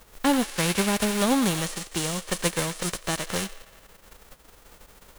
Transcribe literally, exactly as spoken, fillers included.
I'm afraid you're rather lonely, Missus Beale, said the girl sympathetically.